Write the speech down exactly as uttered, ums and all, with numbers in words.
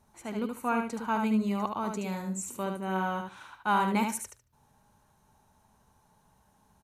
So I look forward to having your audience for the uh, next